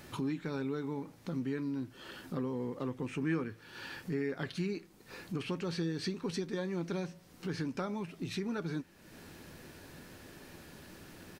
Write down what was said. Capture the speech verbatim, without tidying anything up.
Perjudica de luego también a, lo, a los consumidores. Eh, aquí nosotros hace cinco o siete años atrás presentamos, hicimos una presentación